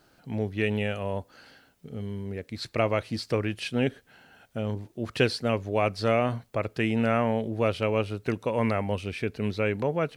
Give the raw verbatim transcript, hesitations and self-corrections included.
mówienie o um, jakichś sprawach historycznych. Ówczesna władza partyjna uważała, że tylko ona może się tym zajmować,